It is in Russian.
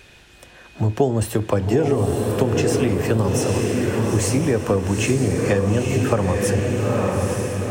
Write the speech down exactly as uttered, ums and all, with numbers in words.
Мы полностью поддерживаем, в том числе и финансово, усилия по обучению и обмену информацией.